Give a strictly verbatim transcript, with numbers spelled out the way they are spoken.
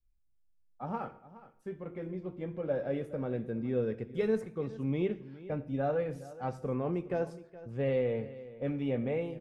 Ajá, sí, porque al mismo tiempo la- hay este malentendido de que tienes que consumir cantidades astronómicas de M D M A